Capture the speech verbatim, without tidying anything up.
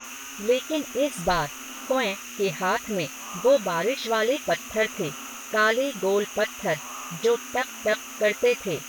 लेकिन इस बार क्वें के हाथ में वो बारिश वाले पत्थर थे, काले गोल पत्थर जो टप टप करते थे।